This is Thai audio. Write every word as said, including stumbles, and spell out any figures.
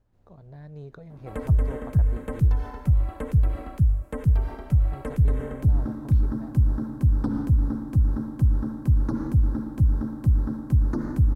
ก่อนหน้านี้ก็ยังเห็นทำตัวปกติดีใครจะไปรู้เล่าว่าเขาคิดแบบนั้น